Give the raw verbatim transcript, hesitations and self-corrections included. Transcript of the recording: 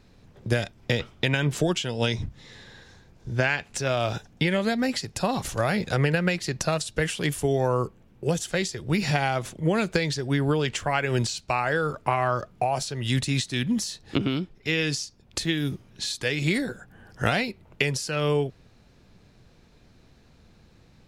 That and unfortunately, that uh, you know that makes it tough, right? I mean, that makes it tough, especially for. Let's face it, we have one of the things that we really try to inspire our awesome U T students mm-hmm. is to stay here, right? And so